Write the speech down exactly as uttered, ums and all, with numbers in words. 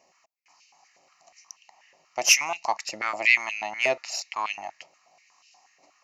почему как тебя временно нет стонет